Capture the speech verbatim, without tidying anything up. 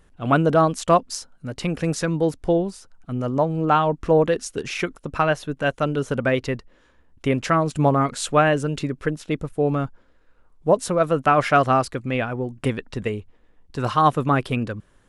And when the dance stops, and the tinkling cymbals pause, and the long loud plaudits that shook the palace with their thunders had abated, the entranced monarch swears unto the princely performer, "Whatsoever thou shalt ask of me, I will give it to thee, to the half of my kingdom,